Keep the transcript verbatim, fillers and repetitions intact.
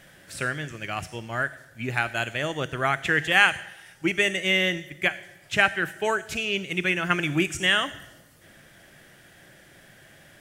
sermons on the Gospel of Mark. You have that available at the Rock Church app. We've been in we've got chapter fourteen. Anybody know how many weeks now?